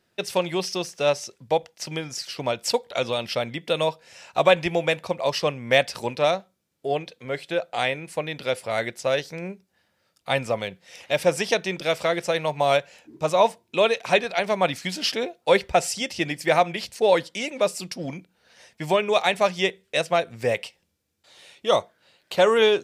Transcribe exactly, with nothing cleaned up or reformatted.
jetzt von Justus, dass Bob zumindest schon mal zuckt, also anscheinend liebt er noch. Aber in dem Moment kommt auch schon Matt runter und möchte einen von den drei Fragezeichen einsammeln. Er versichert den drei Fragezeichen nochmal, pass auf, Leute, haltet einfach mal die Füße still, euch passiert hier nichts, wir haben nicht vor, euch irgendwas zu tun. Wir wollen nur einfach hier erstmal weg. Ja, Carol